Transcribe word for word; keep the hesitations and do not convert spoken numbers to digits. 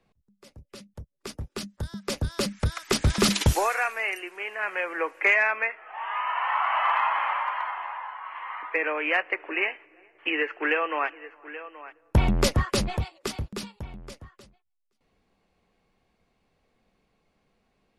Bórrame, elimíname, bloquéame. Pero ya te culié y desculeo no hay. Y desculeo no hay.